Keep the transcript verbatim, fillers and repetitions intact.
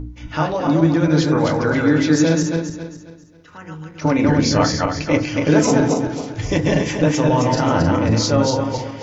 How long? You've been doing this for what, thirty years, you said? twenty. twenty years, sorry. Okay. That's a, that's a long time. And so